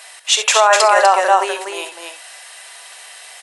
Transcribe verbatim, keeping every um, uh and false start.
She tried, she tried to get up and leave me. me.